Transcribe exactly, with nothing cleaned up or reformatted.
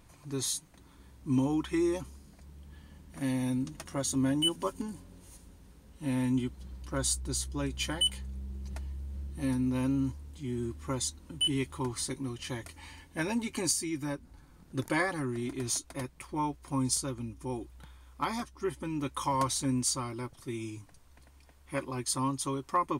this mode here and press the menu button, and you press display check, and then you press vehicle signal check, and then you can see that the battery is at twelve point seven volt. I have driven the car since I left the headlights on, so it probably